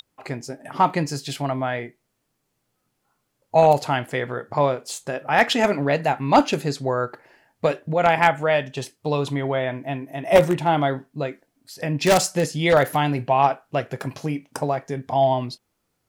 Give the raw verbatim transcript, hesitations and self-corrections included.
Hopkins. Hopkins is just one of my all-time favorite poets that I actually haven't read that much of his work, but what I have read just blows me away. And, and, and every time I like, and just this year, I finally bought like the complete collected poems.